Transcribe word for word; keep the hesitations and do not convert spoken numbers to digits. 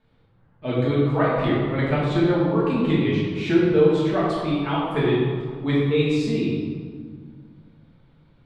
A good gripe here when it comes to their working conditions. Should those trucks be outfitted with A C?